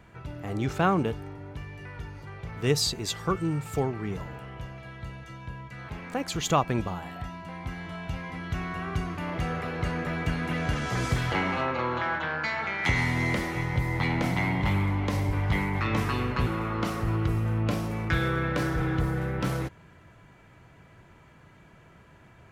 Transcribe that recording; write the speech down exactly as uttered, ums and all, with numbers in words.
And you found it. This is Hurtin' for Real. Thanks for stopping by.